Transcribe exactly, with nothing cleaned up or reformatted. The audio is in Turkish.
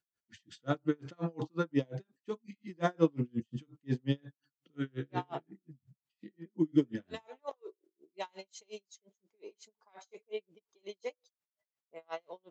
buçuk saat böyle tam ortada bir yerde. Çok ideal olur bizim için. Çok gezmeye e, Ya uygun yani. önemli o yani şey için çünkü eşim Karşıyaka'ya gidip gelecek. Yani onu